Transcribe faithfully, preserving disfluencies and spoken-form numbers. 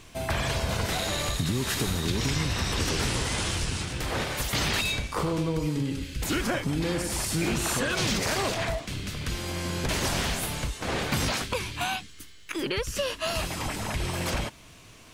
よくとも驚いたことだ。この身熱する苦しい。